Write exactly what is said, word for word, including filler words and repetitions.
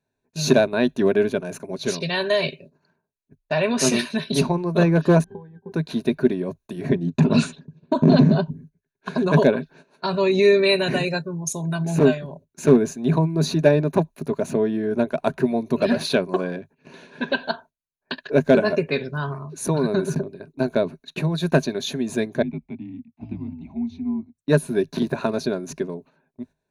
知らうん。ないって言われるじゃないですか、もちろん。知らないよ。誰も知らあの、ないよ。日本の大学はそういうこと聞いてくるよっていうふうに言ってます。あの、だから、あの有名な大学もそんな問そう、題を。そうです。日本の次第のトップとかそういうなんか悪問とか出しちゃうので、だから、ふざけてるなそうなんですよね。なんか、教授たちの趣味全開だったり、例えば日本史のやつで聞いた話なんですけど、